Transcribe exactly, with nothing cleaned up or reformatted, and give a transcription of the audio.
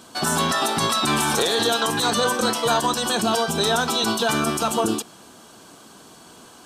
Ella no me hace un reclamo ni me sabotea ni enchanta porque